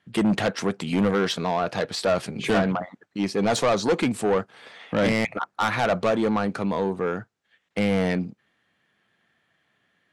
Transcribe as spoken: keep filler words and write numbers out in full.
get in touch with the universe and all that type of stuff and sure. find my peace. And that's what I was looking for. Right. And I had a buddy of mine come over, and